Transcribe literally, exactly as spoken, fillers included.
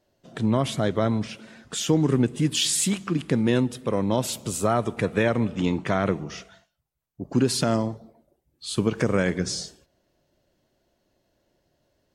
Que nós saibamos que somos remetidos ciclicamente para o nosso pesado caderno de encargos. O coração sobrecarrega-se.